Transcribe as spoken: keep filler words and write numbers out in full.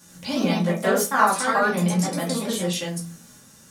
opinion that those thoughts aren't in intimate positions